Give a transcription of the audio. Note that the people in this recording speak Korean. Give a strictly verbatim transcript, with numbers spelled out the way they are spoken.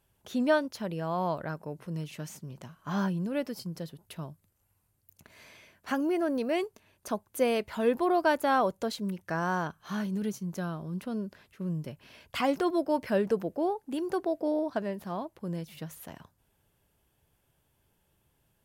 김현철이요 라고 보내주셨습니다. 아, 이 노래도 진짜 좋죠. 박민호님은 적재 별 보러 가자 어떠십니까? 아, 이 노래 진짜 엄청 좋은데. 달도 보고 별도 보고 님도 보고 하면서 보내주셨어요.